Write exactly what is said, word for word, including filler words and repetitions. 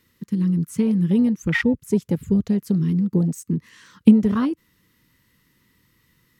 Nach langem zähen Ringen verschob sich der Vorteil zu meinen Gunsten. In drei